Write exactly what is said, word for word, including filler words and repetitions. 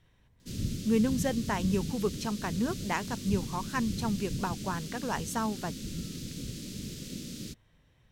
Người nông dân tại nhiều khu vực trong cả nước đã gặp nhiều khó khăn trong việc bảo quản các loại rau và